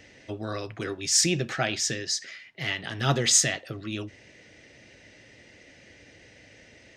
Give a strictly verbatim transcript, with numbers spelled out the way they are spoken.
a world where we see the prices and another set of real